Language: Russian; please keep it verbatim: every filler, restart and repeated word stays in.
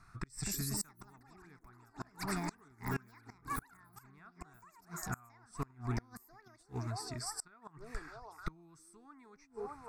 триста шестьдесят было более понятно. Более понятное. А у Sony были сложности с целым. То Sony очень